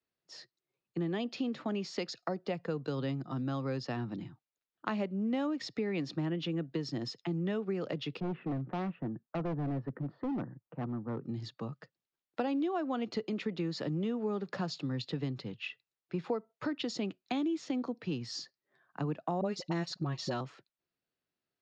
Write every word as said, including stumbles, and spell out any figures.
in a nineteen twenty-six Art Deco building on Melrose Avenue. I had no experience managing a business and no real education in fashion other than as a consumer, Cameron wrote in his book. But I knew I wanted to introduce a new world of customers to vintage. Before purchasing any single piece, I would always ask myself,